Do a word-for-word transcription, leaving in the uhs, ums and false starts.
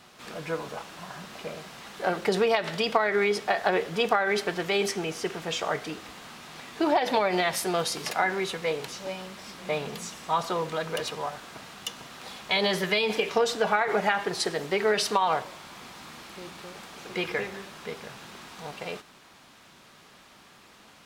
dribbled up. Okay, because uh, we have deep arteries, uh, uh, deep arteries, but the veins can be superficial or deep. Who has more anastomoses, arteries or veins? Veins. Veins, also a blood reservoir. And as the veins get close to the heart, what happens to them? Bigger or smaller? Bigger. Bigger. Bigger. Okay.